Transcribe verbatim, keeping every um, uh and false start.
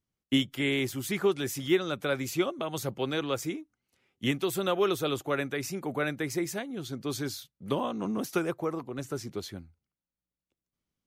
y que sus hijos le siguieron la tradición, vamos a ponerlo así, y entonces son abuelos a los cuarenta y cinco, cuarenta y seis años. Entonces, no, no, no estoy de acuerdo con esta situación.